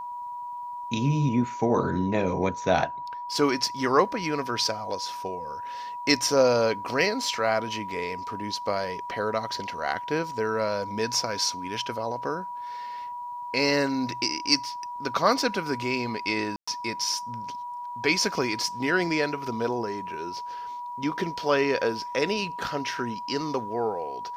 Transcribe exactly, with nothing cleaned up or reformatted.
E U four, no, what's that? So it's Europa Universalis four. It's a grand strategy game produced by Paradox Interactive. They're a mid-sized Swedish developer. And it's the concept of the game is it's basically it's nearing the end of the Middle Ages. You can play as any country in the world,